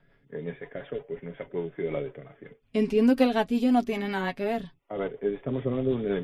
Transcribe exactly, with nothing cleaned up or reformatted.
En ese caso, pues no se ha producido la detonación. Entiendo que el gatillo no tiene nada que ver. A ver, estamos hablando de un